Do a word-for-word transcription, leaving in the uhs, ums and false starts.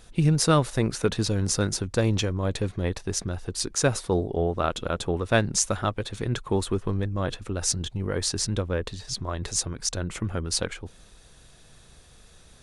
He himself thinks that his own sense of danger might have made this method successful, or that, at all events, the habit of intercourse with women might have lessened neurosis and diverted his mind to some extent from homosexual